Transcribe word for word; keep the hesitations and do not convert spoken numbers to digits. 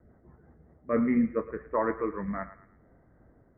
by means of historical romance.